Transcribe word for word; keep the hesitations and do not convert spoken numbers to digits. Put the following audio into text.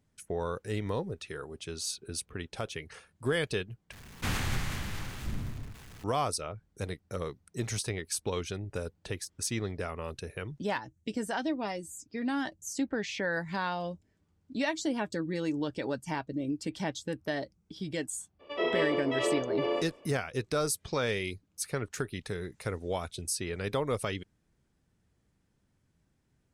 for a moment here, which is is pretty touching. Granted, Raza, an uh, interesting explosion that takes the ceiling down onto him. Yeah, because otherwise you're not super sure how... You actually have to really look at what's happening to catch that that he gets buried under ceiling. It Yeah, it does play... It's kind of tricky to kind of watch and see, and I don't know if I even...